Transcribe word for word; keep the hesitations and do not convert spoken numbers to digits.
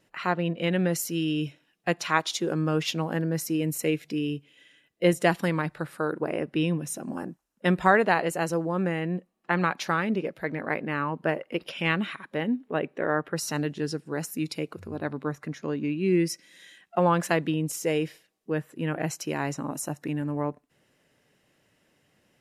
having intimacy attached to emotional intimacy and safety is definitely my preferred way of being with someone. And part of that is, as a woman, I'm not trying to get pregnant right now, but it can happen. Like, there are percentages of risks you take with whatever birth control you use, alongside being safe with, you know, S T Is and all that stuff being in the world.